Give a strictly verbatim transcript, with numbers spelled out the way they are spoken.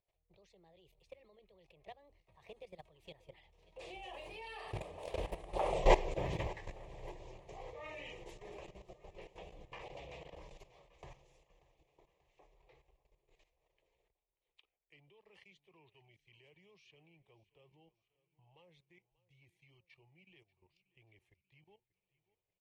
Dos en Madrid. Este era el momento en el que entraban agentes de la Policía Nacional. En dos registros domiciliarios se han incautado más de dieciocho mil euros en efectivo